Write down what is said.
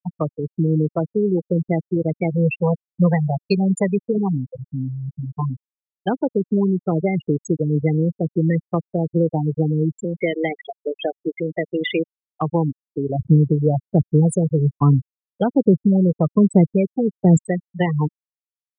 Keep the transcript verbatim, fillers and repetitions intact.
A Katus Mónika szólókoncertjére kerül sor november kilencedikén a Médiatéren. Lakatos Mónika az első cigani zenész, aki megkapta a globális zenei szinter legfontosabb kitüntetését, a VOMB életműdíjat kétezer-húszban. Lakatos Mónika koncertjét húsz percre, de